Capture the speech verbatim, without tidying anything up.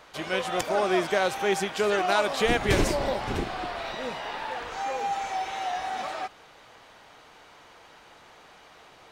You mentioned before, these guys face each other at Night of Champions.